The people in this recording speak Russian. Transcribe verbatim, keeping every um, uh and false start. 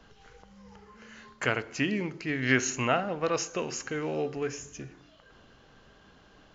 картинки весна в ростовской области.